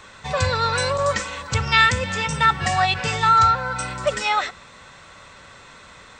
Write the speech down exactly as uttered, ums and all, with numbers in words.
trong ngái chim đắp mùi tí lo biết nhiều